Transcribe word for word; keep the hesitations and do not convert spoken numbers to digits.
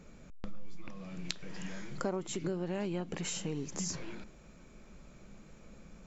короче говоря я пришелец